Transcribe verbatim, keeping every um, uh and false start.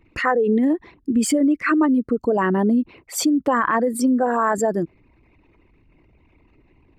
थारैनो बिसोरनि खामानिफोरखौ लानानै सिन्ता आरो जिंगा जादों।